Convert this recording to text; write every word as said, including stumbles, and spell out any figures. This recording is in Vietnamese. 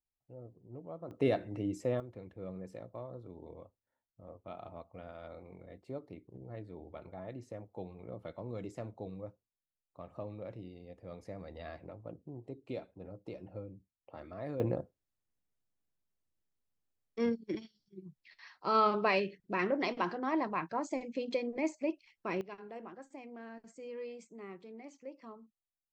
Ờ, lúc đó còn tiện thì xem, thường thường thì sẽ có rủ, ờ, vợ hoặc là ngày trước thì cũng hay rủ bạn gái đi xem cùng, nhưng mà phải có người đi xem cùng cơ. Còn không nữa thì thường xem ở nhà thì nó vẫn tiết kiệm rồi nó tiện hơn, thoải mái hơn nữa. Ừ, ừ, ừ. Ờ, vậy bạn lúc nãy bạn có nói là bạn có xem phim trên Netflix. Vậy gần đây bạn có xem ờ, series nào trên Netflix không?